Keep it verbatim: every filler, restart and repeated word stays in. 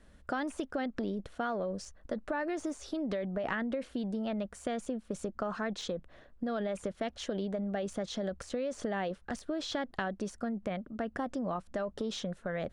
Consequently, it follows that progress is hindered by underfeeding and excessive physical hardship, no less effectually than by such a luxurious life as will shut out discontent by cutting off the occasion for it.